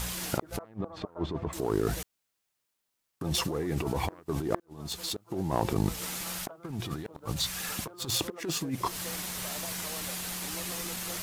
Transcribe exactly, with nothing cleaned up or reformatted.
outline themselves of the foyer. Sway into the heart of the island's central mountain, open to the elements, but suspiciously